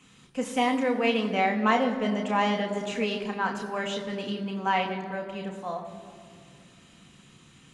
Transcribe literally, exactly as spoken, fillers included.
Cassandra waiting there might have been the dryad of the tree come out to worship in the evening light and grow beautiful.